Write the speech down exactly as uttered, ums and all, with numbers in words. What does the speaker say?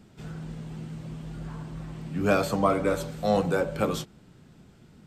You have somebody that's on that pedestal.